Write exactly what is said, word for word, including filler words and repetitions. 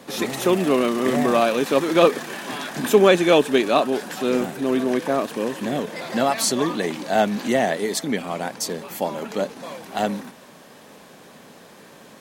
Six tons, I remember yeah. rightly, so I think we've got some way to go to beat that, but uh, no reason why we can't, I suppose. No, no, absolutely. Um, yeah, it's going to be a hard act to follow, but... Um,